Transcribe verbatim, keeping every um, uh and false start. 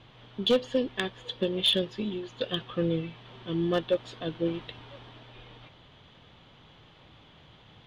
Gibson asked permission to use the acronym, and Maddox agreed.